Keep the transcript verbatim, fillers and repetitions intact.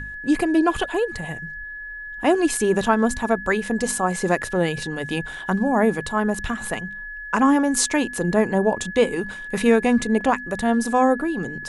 you can be not at home to him. I only see that I must have a brief and decisive explanation with you, and moreover time is passing, and I am in straits and don't know what to do if you are going to neglect the terms of our agreement.